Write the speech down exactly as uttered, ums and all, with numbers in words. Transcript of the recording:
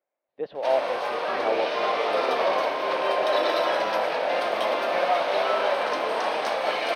This will also teach you how well to